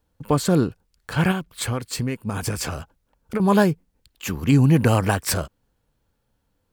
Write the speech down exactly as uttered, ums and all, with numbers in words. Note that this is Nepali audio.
पसल खराब छरछिमेकमाझ छ र मलाई चोरी हुने डर लाग्छ।